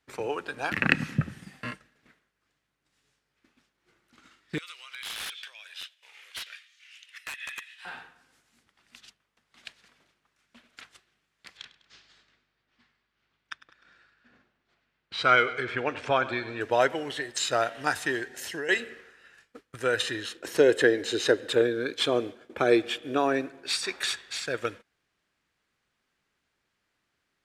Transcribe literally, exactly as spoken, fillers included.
forward in that. The other one is surprise, I will say. So if you want to find it in your Bibles, it's uh, Matthew three, verses thirteen to seventeen, and it's on page nine sixty-seven.